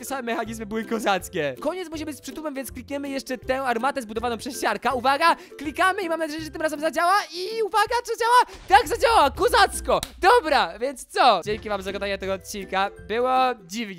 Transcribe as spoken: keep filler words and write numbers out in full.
same mechanizmy były kozackie. Koniec musi być z przytupem, więc klikniemy jeszcze tę armatę zbudowaną przez Siarka. Uwaga, klikamy i mam nadzieję, że tym razem zadziała. I uwaga, czy działa? Tak, zadziała, kozacko. Dobra, więc co? Dzięki wam za oglądanie tego odcinka. Było dziwnie.